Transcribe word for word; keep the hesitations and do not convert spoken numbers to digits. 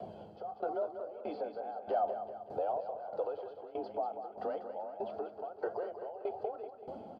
Chocolate milk for eighty cents a half gallon. They also have delicious green spot, grape orange, fruit punch, or grape only forty.